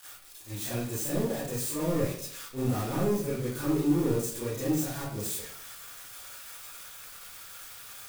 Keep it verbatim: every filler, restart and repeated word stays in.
They shall descend at a slow rate, and our lungs will become inured to a denser atmosphere.